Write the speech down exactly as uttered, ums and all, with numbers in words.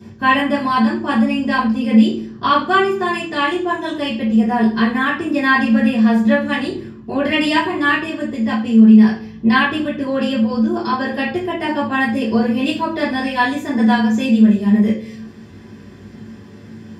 கடந்த மாதம் பதினைந்தாம் தேதி ஆப்கானிஸ்தானை தாலிபான்கள் கைப்பற்றியதால் அந்நாட்டின் ஜனாதிபதி அஷ்ரப் கனி உடனடியாக நாட்டை விட்டு தப்பியோடினார். நாட்டை விட்டு ஓடிய போது அவர் கட்டுக்கட்டாக பணத்தை ஒரு ஹெலிகாப்டர் நிறைய அள்ளி சென்றதாக செய்தி வெளியானது.